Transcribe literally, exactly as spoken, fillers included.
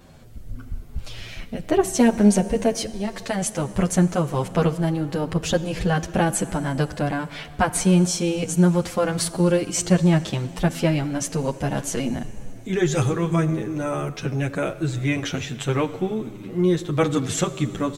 Teraz chciałabym zapytać, jak często procentowo w porównaniu do poprzednich lat pracy pana doktora pacjenci z nowotworem skóry i z czerniakiem trafiają na stół operacyjny? Ilość zachorowań na czerniaka zwiększa się co roku. Nie jest to bardzo wysoki procent.